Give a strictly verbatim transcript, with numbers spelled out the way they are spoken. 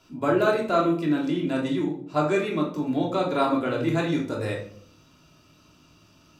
ಬಳ್ಳಾರಿ ತಾಲೂಕಿನಲ್ಲಿ ನದಿಯು ಹಗರಿ ಮತ್ತು ಮೋಕ ಗ್ರಾಮಗಳಲ್ಲಿ ಹರಿಯುತ್ತದೆ.